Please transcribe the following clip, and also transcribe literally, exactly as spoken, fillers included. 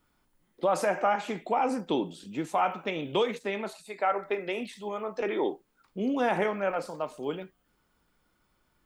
Tu acertaste quase todos. De fato, tem dois temas que ficaram pendentes do ano anterior. Um é a reoneração da folha,